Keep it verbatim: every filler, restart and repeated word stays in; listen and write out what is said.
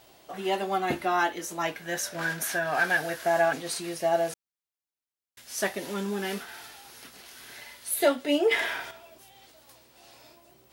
The other one I got is like this one, so I might whip that out and just use that as a second one when I'm soaping.